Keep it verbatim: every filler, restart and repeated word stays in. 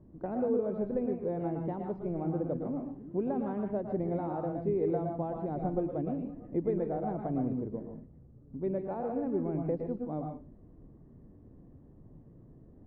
கடந்த ஒரு வருஷத்தில் இங்கே நாங்கள் கேம்பஸ்க்கு இங்கே வந்ததுக்கப்புறம் ஃபுல்லாக மேனுஃபேக்சரிங்கெல்லாம் ஆரம்பித்து எல்லா பார்ட்ஸையும் அசம்பிள் பண்ணி இப்போ இந்த காரை நாங்கள் பண்ணி முடிச்சிருக்கோம். இப்போ இந்த கார் வந்து நம்ம டெஸ்ட்டு